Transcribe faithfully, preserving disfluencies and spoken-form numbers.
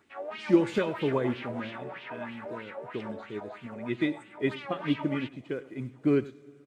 yourself away from there and uh, join us here this morning. Is it is Putney Community Church in good